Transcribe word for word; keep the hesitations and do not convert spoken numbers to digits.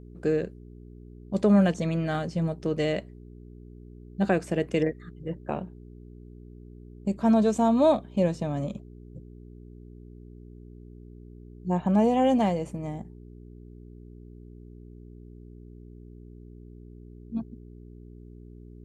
僕お友達みんな地元で仲良くされてる感じですか？で、彼女さんも広島に。いや、離れられないですね。